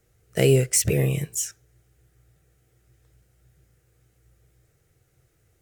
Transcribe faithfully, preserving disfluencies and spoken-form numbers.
that you experience.